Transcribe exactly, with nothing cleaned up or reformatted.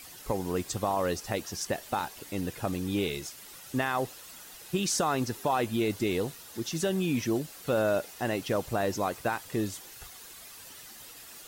probably Tavares takes a step back in the coming years. Now, he signs a five-year deal, which is unusual for N H L players like that, because